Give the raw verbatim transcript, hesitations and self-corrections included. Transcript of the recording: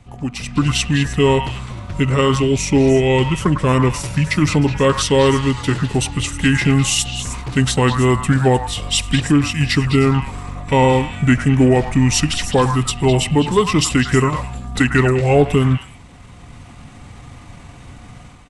which is pretty sweet. Uh, it has also uh, different kind of features on the back side of it, technical specifications, things like the three watt speakers, each of them. Uh, they can go up to sixty-five decibels, but let's just take it, take it all out and